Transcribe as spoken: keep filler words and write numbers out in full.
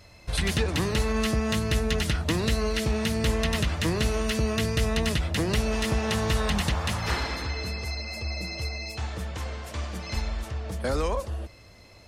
She said, mm, mm, mm, mm. Hello?